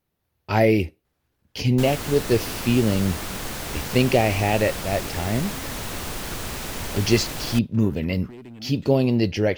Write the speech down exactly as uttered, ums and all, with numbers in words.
I connect with the feeling I think I had at that time of just keep moving and keep going in the direction